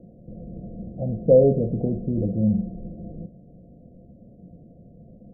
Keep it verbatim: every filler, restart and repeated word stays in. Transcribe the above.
I'm sorry to have to go through it again.